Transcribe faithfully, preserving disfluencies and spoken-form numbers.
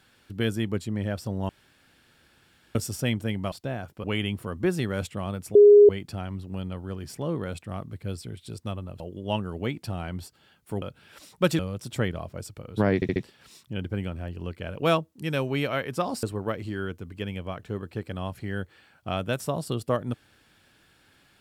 busy, but you may have some long. It's the same thing about staff, but waiting for a busy restaurant, it's wait times when a really slow restaurant because there's just not enough longer wait times for, but you know, it's a trade-off, I suppose. Right. You know, depending on how you look at it. Well, you know, we are, it's also, as we're right here at the beginning of October kicking off here, uh, that's also starting to,